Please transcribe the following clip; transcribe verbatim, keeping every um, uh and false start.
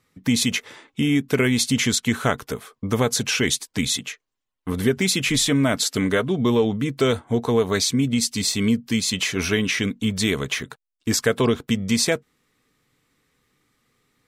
тысяч и террористических актов — двадцать шесть тысяч. В две тысячи семнадцатом году было убито около восемьдесят семь тысяч женщин и девочек, из которых пятьдесят